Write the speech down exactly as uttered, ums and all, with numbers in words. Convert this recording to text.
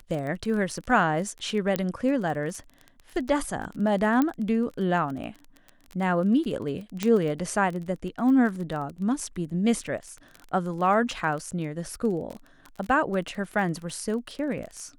There, to her surprise, she read in clear letters, Fidessa, Madame du Launay. Now immediately, Julia decided that the owner of the dog must be the mistress of the large house near the school, about which her friends were so curious.